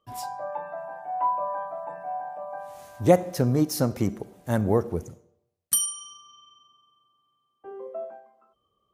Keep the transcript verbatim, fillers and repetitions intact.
Get to meet some people and work with them.